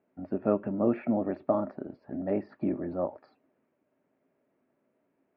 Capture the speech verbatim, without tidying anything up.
evoke emotional responses and may skew results.